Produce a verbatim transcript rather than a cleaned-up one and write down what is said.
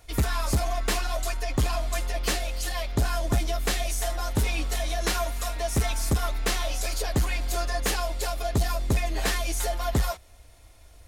So I pull up with the go, with the click, clack, pow in your face, and my teeth, they yellow from the six smoke days. Bitch, I creep to the toe, covered up in haze, and my